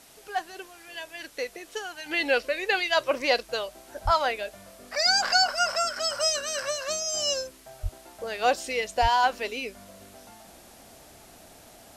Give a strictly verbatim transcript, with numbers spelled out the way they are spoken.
Un placer volver a verte. Te he echado de menos. ¡Feliz Navidad, por cierto! ¡Oh, my God! ¡Oh, my God! Sí, está feliz.